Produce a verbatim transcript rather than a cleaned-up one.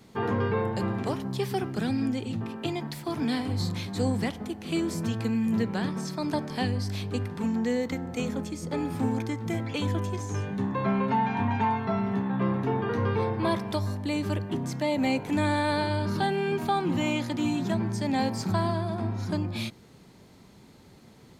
Het bordje verbrandde ik in het fornuis. Zo werd ik heel stiekem de baas van dat huis. Ik boende de tegeltjes en voerde de egeltjes. Maar toch bleef er iets bij mij knagen vanwege die Jansen uit Schagen.